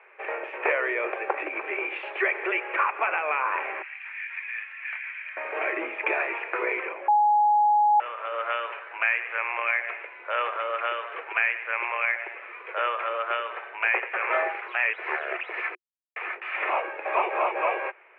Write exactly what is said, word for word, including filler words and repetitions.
Stereos and T V, strictly top of the line. Are these guys great? Ho, ho, ho, buy some more. Ho, ho, ho, buy some more. Ho, ho, ho, buy some more. Buy some more. Ho, ho, ho, ho.